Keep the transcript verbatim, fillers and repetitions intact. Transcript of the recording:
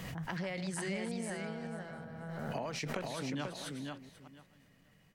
à réaliser, à réaliser. Oh, j'ai pas de oh, souvenir.